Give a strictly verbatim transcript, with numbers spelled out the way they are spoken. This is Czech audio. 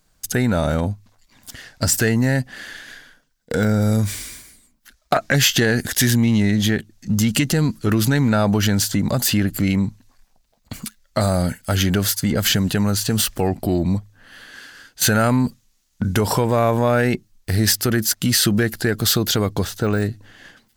stejná, jo. A stejně uh, a ještě chci zmínit, že díky těm různým náboženstvím a církvím a, a židovství a všem těmhle těm spolkům se nám dochovávají historický subjekty, jako jsou třeba kostely,